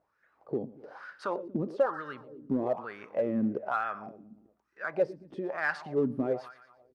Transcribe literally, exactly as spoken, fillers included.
Cool. So let's start really broadly, and um, I guess to ask your advice